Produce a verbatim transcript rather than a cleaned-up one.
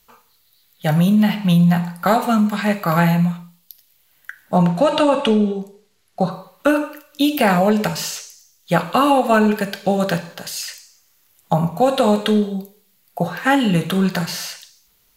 ja minne minne kauempaahe kaema. Om kodotuu, koh õk ike oldas ja aavalget oodetas. Om kodotuu, koh hälly tuldas